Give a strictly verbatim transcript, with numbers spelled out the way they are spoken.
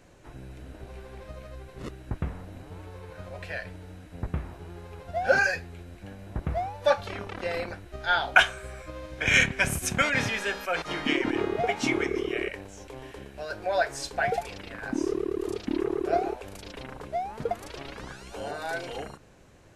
Okay. Fuck you, game. Ow. As soon as you said fuck you, game, it bit you in the ass. Well, it more like spiked me in the ass. Uh-oh. Come on.